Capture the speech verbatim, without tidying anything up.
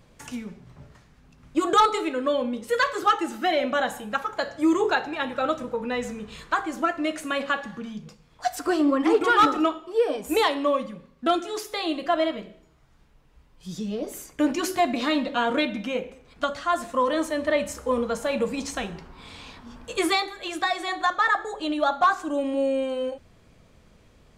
You. You don't even know me. See, that is what is very embarrassing. The fact that you look at me and you cannot recognize me. That is what makes my heart bleed. What's going on? You I do don't not know. know. Yes. Me, I know you. Don't you stay in the Kaberebe? Yes. Don't you stay behind a red gate that has fluorescent lights on the side of each side? Isn't, is that, isn't the barabu in your bathroom?